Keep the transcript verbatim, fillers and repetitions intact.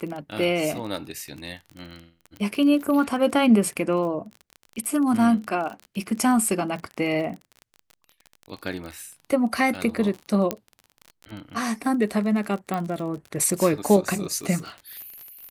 ってなっあ、て、そうなんですよね。うん。焼肉も食べたいんですけど、いつもなんうん。か行くチャンスがなくて、わかります。でも帰ってくるあの、と、うんうん。ああ、なんで食べなかったんだろうってすごいそうそう後悔そうそうそう。してます。